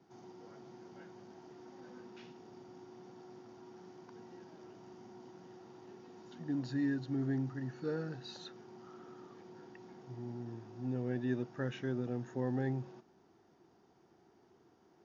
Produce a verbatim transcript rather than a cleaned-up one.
You can see it's moving pretty fast. Mm, no idea the pressure that I'm forming.